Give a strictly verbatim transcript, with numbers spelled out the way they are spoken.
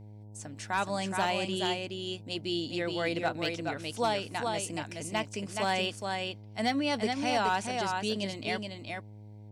some travel, some anxiety. travel anxiety. Maybe, Maybe you're worried you're about worried making about your making flight, your not flight, missing not a connecting, connecting flight. flight. And then we have and the chaos, the chaos of just being of in, just an, being air- in an airport.